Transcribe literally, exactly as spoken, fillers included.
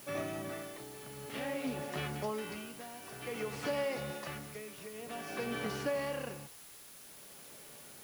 Hey, olvidas que yo sé que llevas en tu ser